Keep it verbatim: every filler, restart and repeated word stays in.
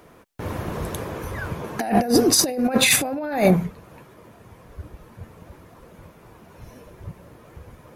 That doesn't say much for mine.